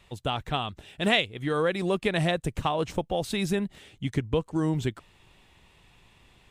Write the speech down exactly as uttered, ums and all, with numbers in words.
dot com. And hey, if you're already looking ahead to college football season, you could book rooms at